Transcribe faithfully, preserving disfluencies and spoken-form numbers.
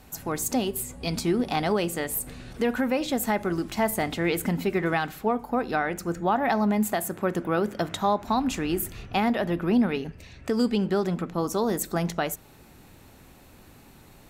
four states into an oasis. Their Curvaceous Hyperloop Test Center is configured around four courtyards with water elements that support the growth of tall palm trees and other greenery. The looping building proposal is flanked by